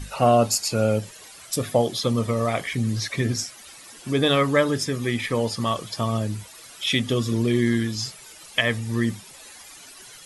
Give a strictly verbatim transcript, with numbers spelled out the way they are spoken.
hard to to fault some of her actions, because within a relatively short amount of time, she does lose every